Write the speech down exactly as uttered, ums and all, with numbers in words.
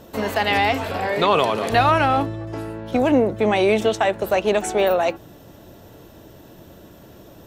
In the centre, eh? Sorry. No, no, no. No, no. He wouldn't be my usual type because, like, he looks real, like,